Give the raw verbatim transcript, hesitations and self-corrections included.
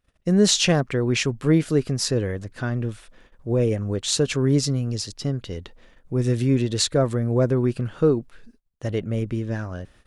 In this chapter, we shall briefly consider the kind of way in which such reasoning is attempted, with a view to discovering whether we can hope that it may be valid.